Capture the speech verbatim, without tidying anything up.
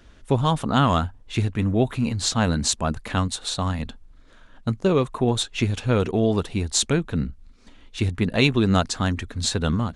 For half an hour she had been walking in silence by the Count's side, and though of course she had heard all that he had spoken, she had been able in that time to consider much.